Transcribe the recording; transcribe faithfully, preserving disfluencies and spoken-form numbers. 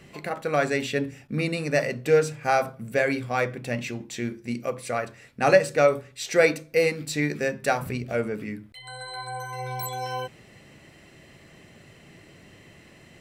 capitalization, meaning that it does have very high potential to the upside. Now let's go straight into the Daffy overview.